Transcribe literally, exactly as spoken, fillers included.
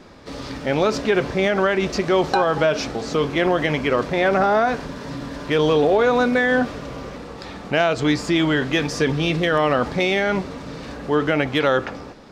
And let's get a pan ready to go for our vegetables. So again, we're gonna get our pan hot, get a little oil in there. Now as we see, we're getting some heat here on our pan. We're gonna get our